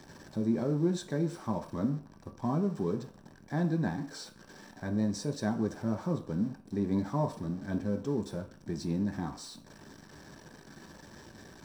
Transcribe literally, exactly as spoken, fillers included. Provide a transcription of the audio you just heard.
So the ogress gave Halfman a pile of wood and an axe, and then set out with her husband, leaving Halfman and her daughter busy in the house.